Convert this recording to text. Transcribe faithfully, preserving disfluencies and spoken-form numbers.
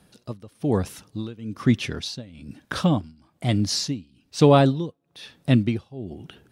of the fourth living creature, saying, Come and see. So I looked, and behold,